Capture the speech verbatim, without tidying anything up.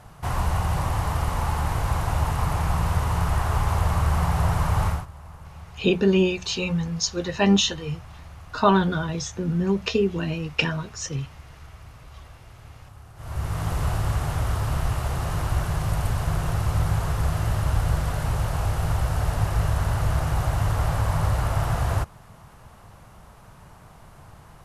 He believed humans would eventually colonize the Milky Way galaxy.